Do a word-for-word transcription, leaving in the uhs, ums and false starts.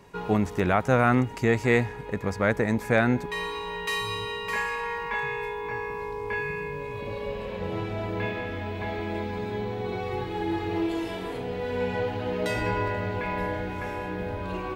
Und die Laterankirche etwas weiter entfernt.